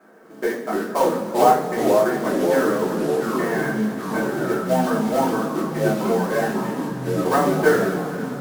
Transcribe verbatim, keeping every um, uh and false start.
based on galactic three point zero, and as it gets warmer and warmer, it gets more energy around the surface.